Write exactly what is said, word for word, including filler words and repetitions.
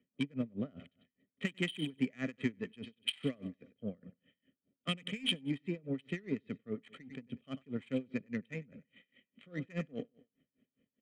even on the left, take issue with the attitude that just shrugs at porn. On occasion, you see a more serious approach creep into popular shows and entertainment. For example,